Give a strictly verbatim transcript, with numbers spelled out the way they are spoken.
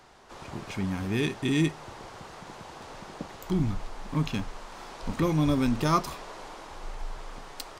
Je vais y arriver. Et... boum. Ok. Donc là, on en a vingt-quatre.